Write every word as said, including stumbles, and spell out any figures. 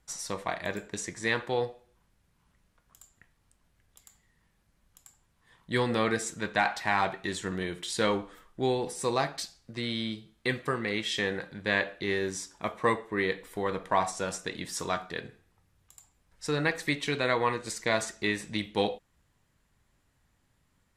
So if I edit this example, you'll notice that that tab is removed. So we'll select the information that is appropriate for the process that you've selected. So the next feature that I want to discuss is the bulk.